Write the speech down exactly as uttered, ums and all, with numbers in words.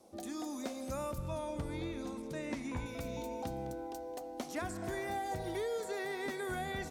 Doing a for real thing. Just create music, raise